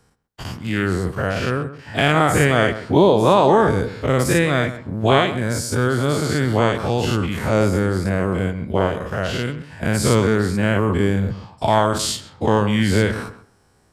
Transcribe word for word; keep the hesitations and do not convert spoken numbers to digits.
years of pressure. And I'm not saying like, whoa, it's all worth it. But I'm saying like whiteness, there's no such thing as white culture because there's never been white oppression. And so there's never been art or music